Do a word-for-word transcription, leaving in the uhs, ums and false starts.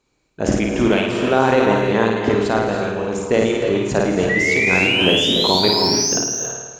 La scrittura insulare venne anche usata nei monasteri influenzati dai missionari inglesi come Buddha.